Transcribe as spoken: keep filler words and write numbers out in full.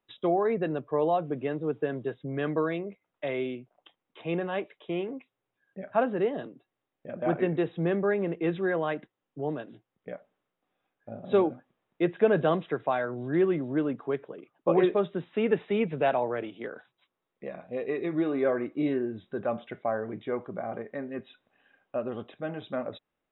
story, then the prologue begins with them dismembering a Canaanite king. Yeah. How does it end? Yeah, with them dismembering an Israelite woman. Yeah. Uh, so it's going to dumpster fire really, really quickly. But we're it, supposed to see the seeds of that already here. Yeah, it, it really already is the dumpster fire. We joke about it, and it's uh, there's a tremendous amount of